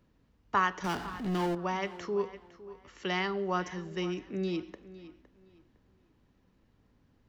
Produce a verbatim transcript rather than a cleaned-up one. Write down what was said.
but know where to find what they need.